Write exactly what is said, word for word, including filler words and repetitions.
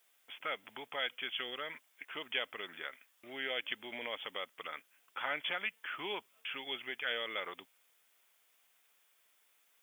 bu paytgacha ham ko'p gapirilgan. U yoki bu munosabat bilan qanchalik ko'p shu o'zbek ayollari